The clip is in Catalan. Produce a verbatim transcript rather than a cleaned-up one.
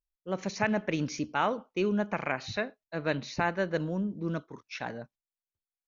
La façana principal té una terrassa avançada damunt d'una porxada.